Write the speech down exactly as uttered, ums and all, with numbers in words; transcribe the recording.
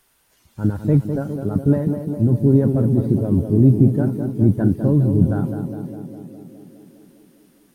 En efecte, l'aplec no podia participar en política ni tan sols votar.